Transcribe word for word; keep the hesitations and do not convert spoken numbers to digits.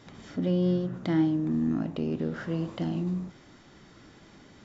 Free time. What do you do free time?